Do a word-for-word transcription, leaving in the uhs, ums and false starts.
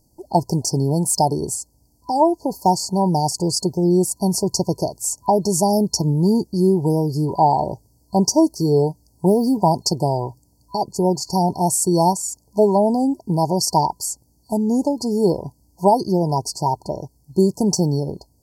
of continuing studies. Our professional master's degrees and certificates are designed to meet you where you are and take you where you want to go. At Georgetown S C S, the learning never stops, and neither do you. Write your next chapter. Be continued.